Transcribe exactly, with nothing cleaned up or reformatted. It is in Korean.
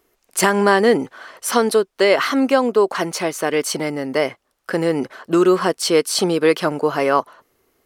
장마는 선조 때 함경도 관찰사를 지냈는데 그는 누르하치의 침입을 경고하여